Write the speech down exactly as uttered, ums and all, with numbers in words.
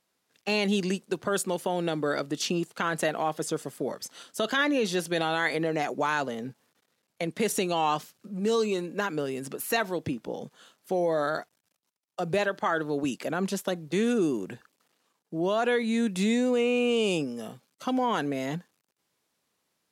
And he leaked the personal phone number of the chief content officer for Forbes. So Kanye has just been on our internet wilding and pissing off millions, not millions, but several people for a better part of a week. And I'm just like, dude, what are you doing? Come on, man.